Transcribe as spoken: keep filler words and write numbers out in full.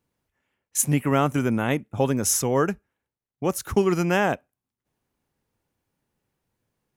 Sneak around through the night holding a sword? What's cooler than that?